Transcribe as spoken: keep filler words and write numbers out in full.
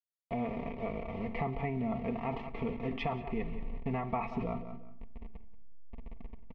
uh, a campaigner, an advocate, a champion, an ambassador.